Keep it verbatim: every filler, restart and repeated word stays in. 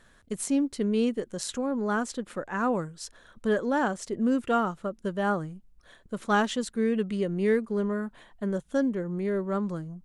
It seemed to me that the storm lasted for hours, but at last it moved off up the valley. The flashes grew to be a mere glimmer, and the thunder mere rumbling.